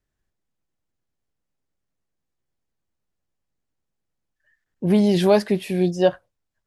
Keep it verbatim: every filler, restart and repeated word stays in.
Oui, je vois ce que tu veux dire.